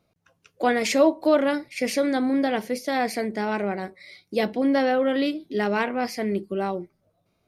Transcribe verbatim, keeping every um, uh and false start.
Quan això ocorre, ja som damunt de la festa de Santa Bàrbara i a punt de veure-li la barba a sant Nicolau.